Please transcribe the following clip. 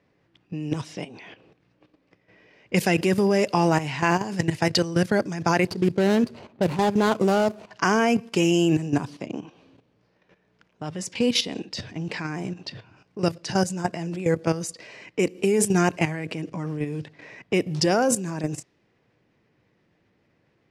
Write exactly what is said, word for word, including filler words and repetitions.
nothing. If I give away all I have, and if I deliver up my body to be burned, but have not love, I gain nothing. Love is patient and kind. Love does not envy or boast. It is not arrogant or rude. It does not insist